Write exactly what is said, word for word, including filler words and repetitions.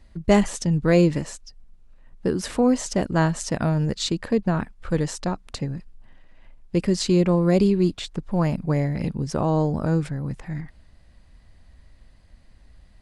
best and bravest, but was forced at last to own that she could not put a stop to it, because she had already reached the point where it was all over with her.